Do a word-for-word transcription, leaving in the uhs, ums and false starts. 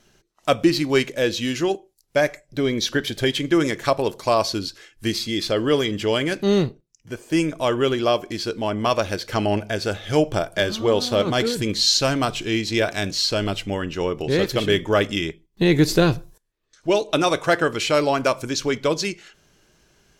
A busy week as usual. Back doing scripture teaching, doing a couple of classes this year, so really enjoying it. Mm. The thing I really love is that my mother has come on as a helper as oh, well, so it makes good. things so much easier and so much more enjoyable. Yeah, so it's going to sure. be a great year. Yeah, good stuff. Well, another cracker of a show lined up for this week, Dodsy.